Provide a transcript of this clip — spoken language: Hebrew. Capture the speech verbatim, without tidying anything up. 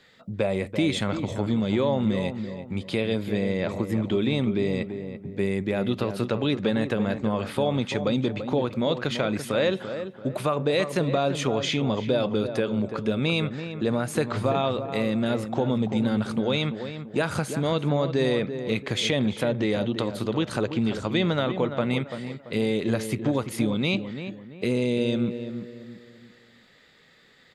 בעייתי שאנחנו חווים היום מקרב אחוזים גדולים ביהדות ארצות הברית, בין היתר מהתנועה הרפורמית, שבאים בביקורת מאוד קשה על ישראל, הוא כבר בעצם בעל שורשים הרבה הרבה יותר מוקדמים. למעשה כבר מאז קום המדינה אנחנו רואים יחס מאוד מאוד קשה מצד יהדות ארצות הברית, חלקים נרחבים ממנה על כל פנים, לסיפור הציוני.